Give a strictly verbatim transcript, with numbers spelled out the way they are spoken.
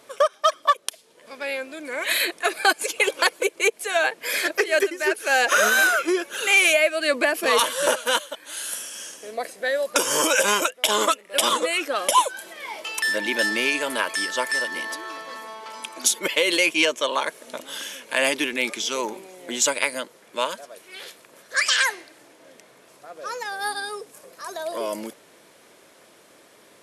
Wat ben je aan het doen, hè? Misschien laat hij niet zo. Je had een beffen. Nee, hij wilde je beffen. Je mag erbij wel. Dat was een neger. Dan liep een neger net hier, zag je dat niet? Dus wij liggen hier te lachen. En hij doet in één keer zo. Maar je zag echt een... Wat? Hallo! Hallo! Hallo! Oh, moet...